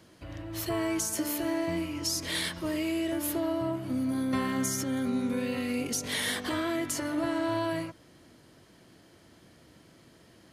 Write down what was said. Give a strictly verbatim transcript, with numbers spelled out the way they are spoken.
Face to face, waiting for the last embrace, eye to eye.